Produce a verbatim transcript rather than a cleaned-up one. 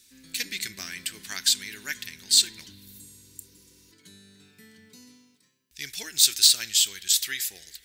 can be combined to approximate a rectangle signal. The importance of the sinusoid is threefold.